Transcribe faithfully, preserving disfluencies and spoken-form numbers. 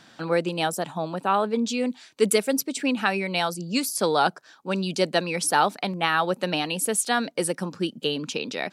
Unworthy Nails at Home with Olive and June, the difference between how your nails used to look when you did them yourself and now with the Mani system is a complete game changer.